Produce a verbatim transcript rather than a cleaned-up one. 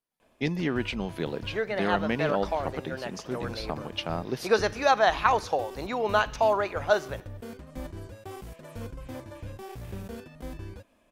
In the original village, there are many old properties, including some which are listed. He goes, if you have a household and you will not tolerate your husband